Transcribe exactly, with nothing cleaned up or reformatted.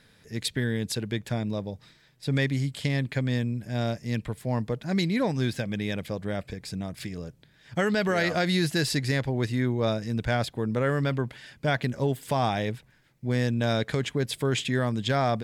experience at a big-time level. So maybe he can come in uh, and perform. But, I mean, you don't lose that many N F L draft picks and not feel it. I remember yeah. I, I've used this example with you uh, in the past, Gordon, but I remember back in oh five when uh, Coach Witt's first year on the job,